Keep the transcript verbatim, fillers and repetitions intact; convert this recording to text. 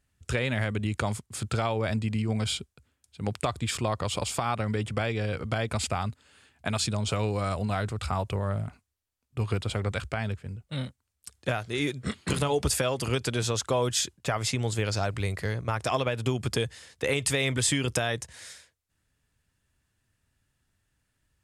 trainer hebben die je kan vertrouwen en die die jongens zeg maar, op tactisch vlak als, als vader een beetje bij, uh, bij kan staan. En als hij dan zo uh, onderuit wordt gehaald door, uh, door Rutte, zou ik dat echt pijnlijk vinden. Mm. Ja, de, terug naar op het veld. Rutte dus als coach. Xavi Simons weer als uitblinker. Maakte allebei de doelpunten. De één twee in blessuretijd.